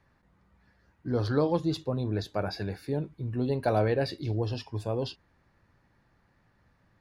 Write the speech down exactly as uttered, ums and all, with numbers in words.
Los logos disponibles para selección incluyen calaveras y huesos cruzados.